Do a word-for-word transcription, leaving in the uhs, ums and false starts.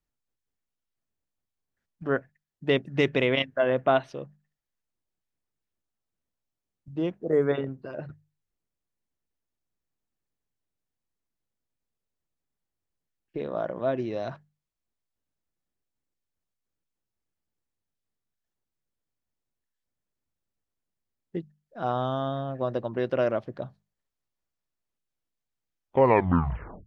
Br- De, de preventa, de paso. De preventa. Qué barbaridad. Sí. Ah, cuando te compré otra gráfica.